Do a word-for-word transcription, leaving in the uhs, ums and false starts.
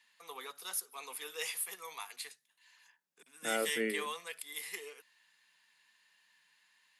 Cuando voy otras, cuando fui al D F, no manches. Dije, ah, sí. ¿Qué onda aquí?